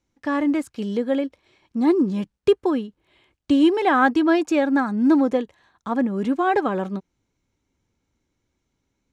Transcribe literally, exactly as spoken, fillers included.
ക്കാരന്റെ സ്കില്ലുകളിൽ ഞാൻ ഞെട്ടിപ്പോയി. ടീമിൽ ആദ്യമായി ചേർന്ന അന്ന് മുതൽ അവൻ ഒരുപാട് വളർന്നു.